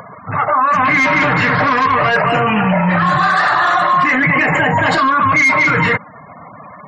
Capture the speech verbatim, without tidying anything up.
तुझको